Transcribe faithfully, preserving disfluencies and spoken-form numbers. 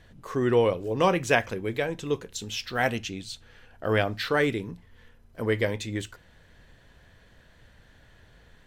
crude oil. Well, not exactly. We're going to look at some strategies around trading, and we're going to use